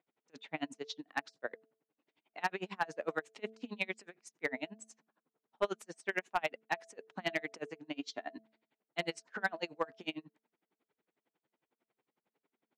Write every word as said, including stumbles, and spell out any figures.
is a transition expert. Abby has over fifteen years of experience, holds a certified exit planner designation, and is currently working